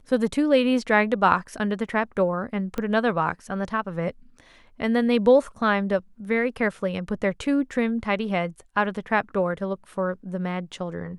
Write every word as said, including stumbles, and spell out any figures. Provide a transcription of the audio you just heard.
So the two ladies dragged a box under the trap door and put another box on the top of it, and then they both climbed up very carefully and put their two trim, tidy heads out of the trap door to look for the mad children.